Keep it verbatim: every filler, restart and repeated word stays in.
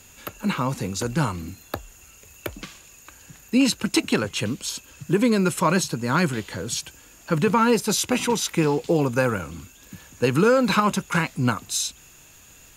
and how things are done. These particular chimps, living in the forest of the Ivory Coast, have devised a special skill all of their own. They've learned how to crack nuts.